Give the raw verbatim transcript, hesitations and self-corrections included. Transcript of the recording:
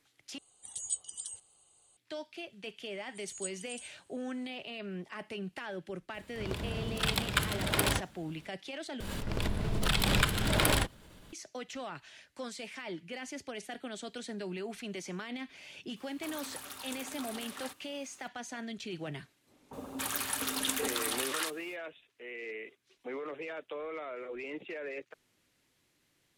Toque de queda después de un eh, atentado por parte del E L N a la fuerza pública. Quiero saludar Ochoa, concejal, gracias por estar con nosotros en W Fin de Semana y cuéntenos en este momento qué está pasando en Chiriguaná. Eh, muy buenos días, eh, muy buenos días a toda la, la audiencia de esta